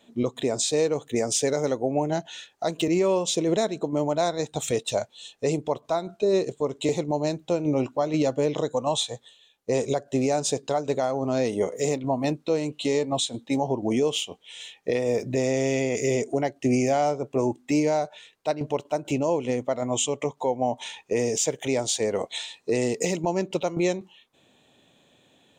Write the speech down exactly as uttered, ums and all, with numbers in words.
los crianceros, crianceras de la comuna han querido celebrar y conmemorar esta fecha. Es importante porque es el momento en el cual Illapel reconoce eh, la actividad ancestral de cada uno de ellos. Es el momento en que nos sentimos orgullosos eh, de eh, una actividad productiva tan importante y noble para nosotros como eh, ser criancero. Eh, es el momento también